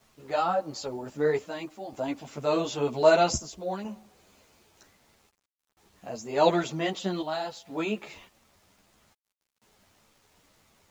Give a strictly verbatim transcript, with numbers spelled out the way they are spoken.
God, and so we're very thankful. Thankful for those who have led us this morning. As the elders mentioned last week,